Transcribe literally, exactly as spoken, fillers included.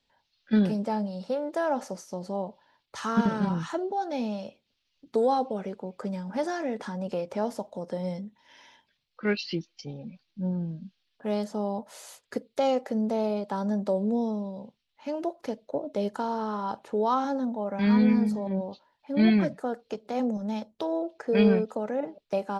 음. 굉장히 힘들었었어서 다 음음. 한 번에 놓아 버리고 그냥 회사를 다니게 되었었거든. 그럴 수 있지. 음. 그래서 그때 근데 나는 너무 행복했고 내가 좋아하는 거를 음. 하면서 음. 행복했었기 때문에 또 음. 그거를 내가